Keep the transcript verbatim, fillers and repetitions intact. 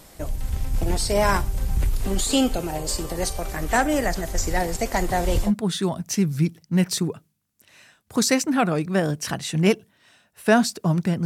Que no sea un síntoma del desinterés por Cantabria y las necesidades de Cantabria. Ombrugsjord til vild natur. Processen har dog ikke været traditionel. Først omdannet